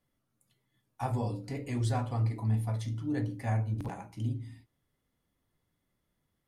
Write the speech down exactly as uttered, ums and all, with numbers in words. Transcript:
A volte è usato anche come farcitura di carni di volatili